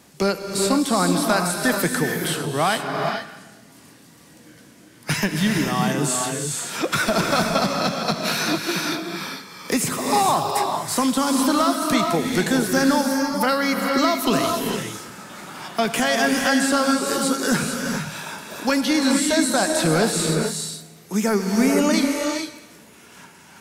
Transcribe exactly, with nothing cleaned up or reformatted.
But sometimes that's difficult, right? You liars. It's hard sometimes to love people because they're not very lovely. Okay, and, and so, so when Jesus says that to us, we go, really?